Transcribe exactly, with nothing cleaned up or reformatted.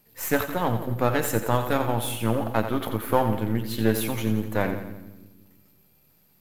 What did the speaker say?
Certains ont comparé cette intervention à d'autres formes de mutilation génitale.